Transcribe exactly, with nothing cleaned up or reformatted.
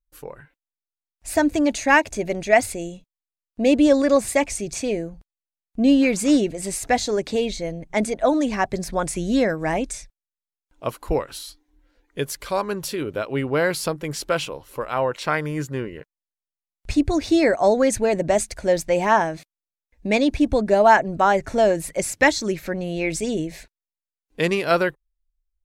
for? Something attractive and dressy. Maybe a little sexy, too. New Year's Eve is a special occasion, and it only happens once a year, right? Of course. It's common, too, that we wear something special for our Chinese New Year. People here always wear the best clothes they have. Many people go out and buy clothes especially for New Year's Eve. Any other